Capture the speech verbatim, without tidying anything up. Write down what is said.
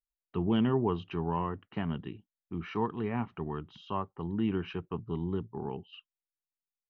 The winner was Gerard Kennedy, who shortly afterwards sought the leadership of the Liberals.